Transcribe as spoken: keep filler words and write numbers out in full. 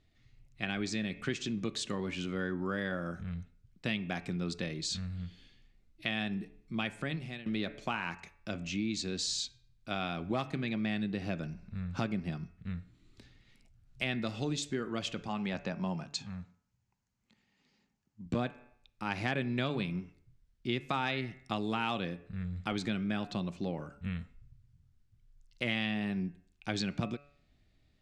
And I was in a Christian bookstore, which is a very rare mm. thing back in those days. Mm-hmm. And my friend handed me a plaque of Jesus uh, welcoming a man into heaven, mm. hugging him. Mm. And the Holy Spirit rushed upon me at that moment. Mm. But I had a knowing, if I allowed it, mm. I was going to melt on the floor. Mm. And I was in a public